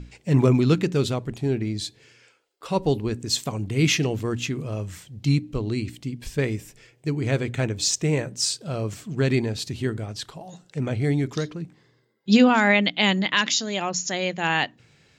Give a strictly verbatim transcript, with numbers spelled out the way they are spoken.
And when we look at those opportunities, coupled with this foundational virtue of deep belief, deep faith, that we have a kind of stance of readiness to hear God's call. Am I hearing you correctly? You are. And, and actually, I'll say that